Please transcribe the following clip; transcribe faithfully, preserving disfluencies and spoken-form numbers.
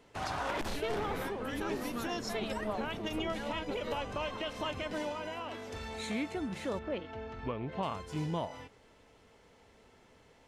时政社会文化经贸。